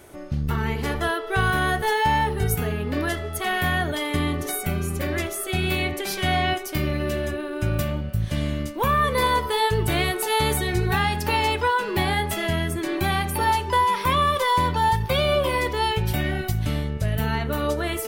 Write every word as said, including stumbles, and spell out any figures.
I have a brother who's laden with talent, a sister received a share too. One of them dances and writes great romances and acts like the head of a theater troupe. But I've always